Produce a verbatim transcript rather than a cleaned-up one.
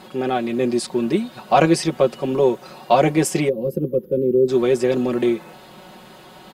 నిర్ణయం తీసుకుంది. ఆరోగ్యశ్రీ పథకంలో ఆరోగ్యశ్రీ అవసర పథకాన్ని ఈరోజు వైఎస్ జగన్మోహన్ రెడ్డి